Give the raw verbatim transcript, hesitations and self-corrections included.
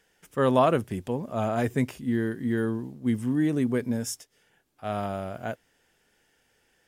for a lot of people. Uh, I think you're you're we've really witnessed uh, at